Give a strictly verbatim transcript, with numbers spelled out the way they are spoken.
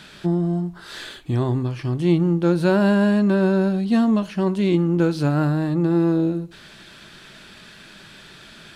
Jammer schon in der Seine, jammer schon in der Seine.